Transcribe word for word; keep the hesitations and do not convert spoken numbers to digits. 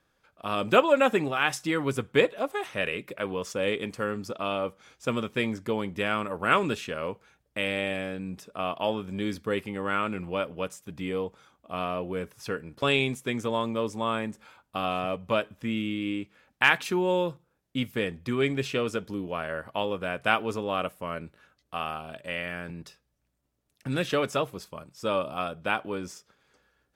Um, Double or Nothing last year was a bit of a headache, I will say, in terms of some of the things going down around the show and uh, all of the news breaking around and what what's the deal uh, with certain planes, things along those lines. Uh, but the actual event, doing the shows at Blue Wire, all of that, that was a lot of fun. Uh, and and the show itself was fun. So uh, that was